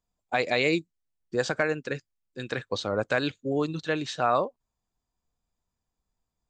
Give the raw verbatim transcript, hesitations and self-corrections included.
Ahí ahí hay, te voy a sacar en tres, en tres cosas, ¿verdad? Está el jugo industrializado,